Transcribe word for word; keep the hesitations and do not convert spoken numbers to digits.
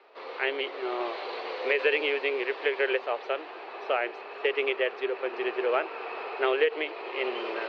I'm uh, measuring using reflectorless option, so I'm setting it at zero point zero zero one. Now let me in uh,